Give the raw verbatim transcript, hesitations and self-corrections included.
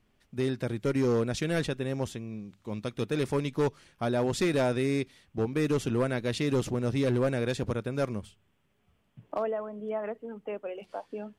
del territorio nacional. Ya tenemos en contacto telefónico a la vocera de Bomberos, Luana Calleros. Buenos días, Luana, gracias por atendernos. Hola, buen día, gracias a ustedes por el espacio.